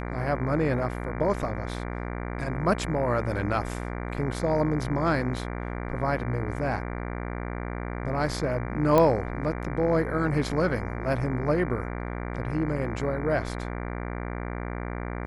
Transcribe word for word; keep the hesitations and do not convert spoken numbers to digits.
I have money enough for both of us, and much more than enough. King Solomon's mines provided me with that. But I said, no, let the boy earn his living. Let him labor, that he may enjoy rest.